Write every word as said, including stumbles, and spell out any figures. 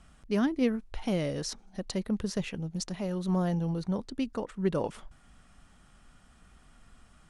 The idea of pears had taken possession of Mister Hale's mind and was not to be got rid of.